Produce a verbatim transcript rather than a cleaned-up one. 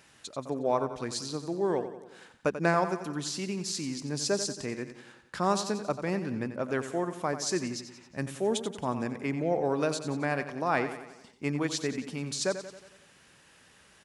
of the water places of the world. But now that the receding seas necessitated constant abandonment of their fortified cities and forced upon them a more or less nomadic life in which they became separated